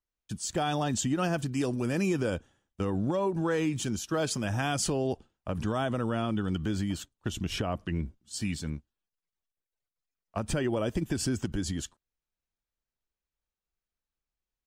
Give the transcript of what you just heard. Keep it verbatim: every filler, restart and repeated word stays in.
at Skyline, so you don't have to deal with any of the, the road rage and the stress and the hassle of driving around during the busiest Christmas shopping season. I'll tell you what, I think this is the busiest